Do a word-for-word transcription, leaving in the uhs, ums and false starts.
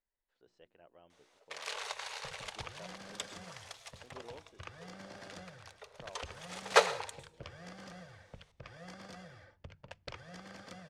for the second up round, but before some good horses.